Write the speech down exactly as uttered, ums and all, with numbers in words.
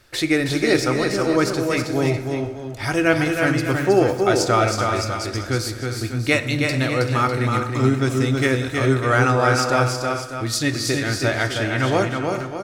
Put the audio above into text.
actually get into this, I want always to think, well, how did I make friends before I started my business? Because we can get into network marketing and overthink it, overanalyze stuff. We just need to sit there and say, actually, you know what?